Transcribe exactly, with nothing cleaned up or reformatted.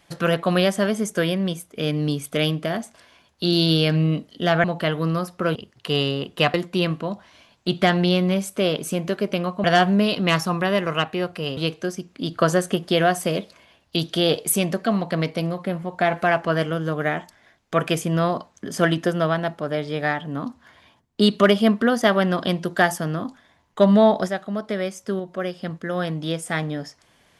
porque como ya sabes, estoy en mis, en mis treintas y em, la verdad como que algunos proyectos que, que el tiempo y también este, siento que tengo como, la verdad me, me asombra de lo rápido que proyectos y, y cosas que quiero hacer y que siento como que me tengo que enfocar para poderlos lograr, porque si no, solitos no van a poder llegar, ¿no? Y por ejemplo, o sea, bueno, en tu caso, ¿no? ¿Cómo, o sea, cómo te ves tú, por ejemplo, en diez años?